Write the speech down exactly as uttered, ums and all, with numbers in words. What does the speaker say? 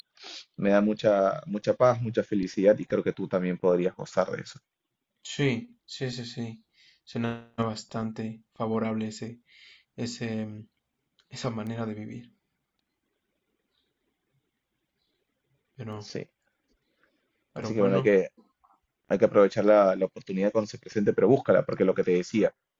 Me da mucha, mucha paz, mucha felicidad y creo que tú también podrías gozar de eso. Sí, sí, sí, sí. Suena bastante favorable ese, ese, esa manera de vivir. Pero, Sí. pero Así que bueno, hay bueno, que, hay que aprovechar la, la oportunidad cuando se presente, pero búscala, porque lo que te decía.